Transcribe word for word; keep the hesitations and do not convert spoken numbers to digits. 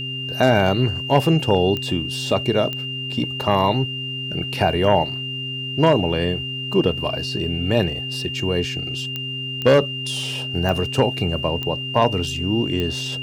I am often told to suck it up, keep calm, and carry on. Normally, good advice in many situations. But never talking about what bothers you is